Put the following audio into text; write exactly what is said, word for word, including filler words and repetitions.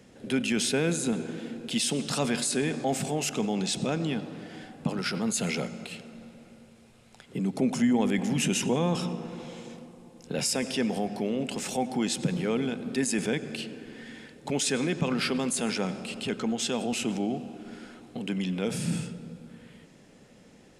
de diocèses qui sont traversés, en France comme en Espagne, par le chemin de Saint-Jacques. Et nous concluons avec vous ce soir la cinquième rencontre franco-espagnole des évêques concernés par le chemin de Saint-Jacques, qui a commencé à Roncevaux en deux mille neuf